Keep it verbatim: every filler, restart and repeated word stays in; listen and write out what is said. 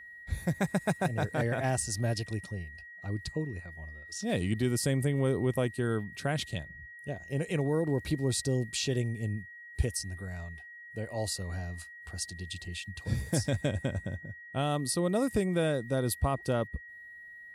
and your, your ass is magically cleaned. I would totally have one of those. Yeah, you could do the same thing with, with like your trash can. Yeah, in, in a world where people are still shitting in pits in the ground, they also have prestidigitation toilets. um, so another thing that, that has popped up